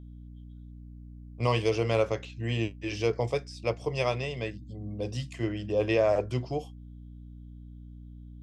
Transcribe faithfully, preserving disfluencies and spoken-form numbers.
Non, il va jamais à la fac. Lui, j'ai- en fait, la première année, il m'a il m'a dit qu'il est allé à deux cours.